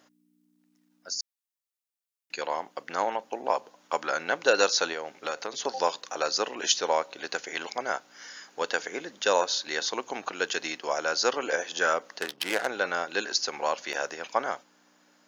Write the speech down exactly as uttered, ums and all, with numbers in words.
الكرام أبناؤنا الطلاب، قبل أن نبدأ درس اليوم لا تنسوا الضغط على زر الاشتراك لتفعيل القناة وتفعيل الجرس ليصلكم كل جديد، وعلى زر الإعجاب تشجيعا لنا للاستمرار في هذه القناة.